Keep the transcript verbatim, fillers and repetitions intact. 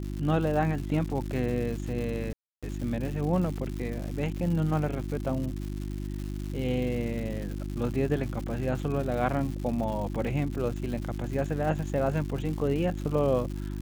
no le dan el tiempo que se, se merece uno, porque ves que no, no le respetan un, eh, los días de la incapacidad, solo le agarran como, por ejemplo, si la incapacidad se le hace, se la hacen por cinco días, solo